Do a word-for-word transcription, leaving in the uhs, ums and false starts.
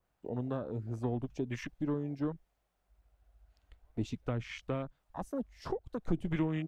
Onun da hızı oldukça düşük bir oyuncu. Beşiktaş'ta aslında çok da kötü bir oyuncu